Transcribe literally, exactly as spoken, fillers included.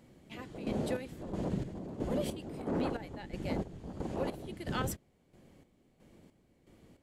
happy and joyful. What if you could be like that again? What if you could ask